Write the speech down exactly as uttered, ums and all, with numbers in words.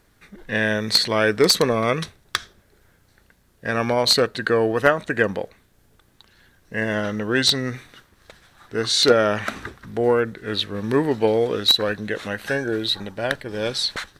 and slide this one on, and I'm all set to go without the gimbal. And the reason this uh, board is removable is so I can get my fingers in the back of this